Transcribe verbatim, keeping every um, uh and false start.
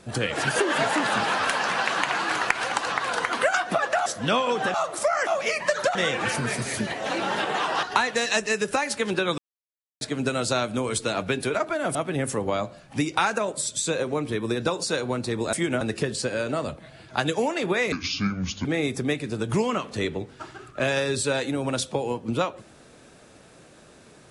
Okay. No, the dog first. Oh, eat the dog. I, the, the Thanksgiving dinner, the Thanksgiving dinners I've noticed that I've been to it. I've been, I've been here for a while. The adults sit at one table, the adults sit at one table, a few and the kids sit at another. And the only way, it seems to me, to make it to the grown-up table is, uh, you know, when a spot opens up.